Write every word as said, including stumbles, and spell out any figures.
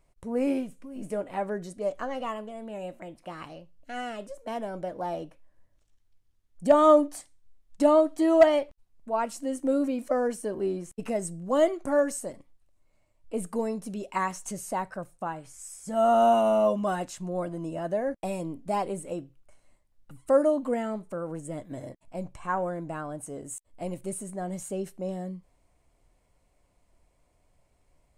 Please, please don't ever just be like, oh my God, I'm going to marry a French guy. Ah, I just met him, but like, don't, don't do it. Watch this movie first at least. Because one person is going to be asked to sacrifice so much more than the other. And that is a fertile ground for resentment and power imbalances. And if this is not a safe man,